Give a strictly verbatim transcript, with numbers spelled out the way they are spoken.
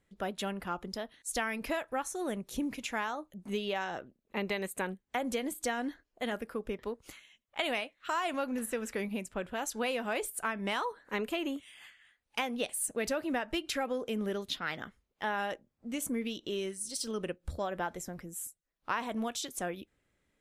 by John Carpenter, starring Kurt Russell and Kim Cattrall, the uh, and Dennis Dunn. And Dennis Dunn and other cool people. Anyway, hi and welcome to the Silver Screen Queens podcast. We're your hosts. I'm Mel. I'm Katie. And yes, we're talking about Big Trouble in Little China. Uh, this movie is just a little bit of plot about this one because I hadn't watched it, so you,